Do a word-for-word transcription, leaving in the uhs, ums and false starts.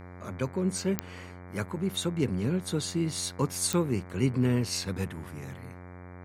A dokonce jako by v sobě měl cosi z otcovy klidné sebedůvěry.